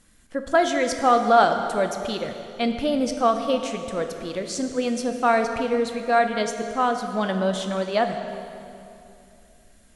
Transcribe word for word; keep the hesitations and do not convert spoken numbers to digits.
For pleasure is called love towards Peter, and pain is called hatred towards Peter, simply insofar as Peter is regarded as the cause of one emotion or the other.